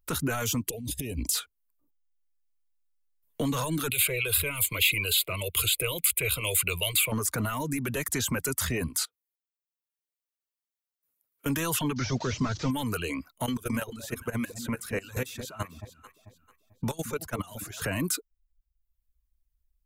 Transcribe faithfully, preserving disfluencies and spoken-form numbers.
dertigduizend ton grind. Onder andere de vele graafmachines staan opgesteld tegenover de wand van het kanaal die bedekt is met het grind. Een deel van de bezoekers maakt een wandeling, anderen melden zich bij mensen met gele hesjes aan. Boven het kanaal verschijnt